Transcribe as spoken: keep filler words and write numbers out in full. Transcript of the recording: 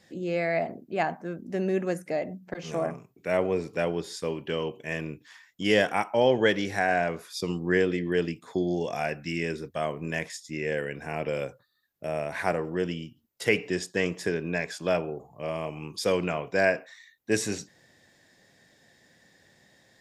year. And yeah, the, the mood was good for sure. No, that was that was so dope. And yeah, I already have some really, really cool ideas about next year and how to uh how to really take this thing to the next level. Um, so no, that this is